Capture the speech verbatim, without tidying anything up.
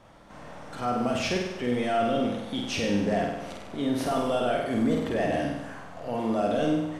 Karmaşık dünyanın içinde insanlara ümit veren, onların